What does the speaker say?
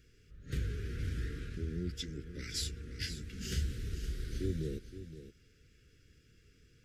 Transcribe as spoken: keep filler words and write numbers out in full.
O último passo juntos. Rumo.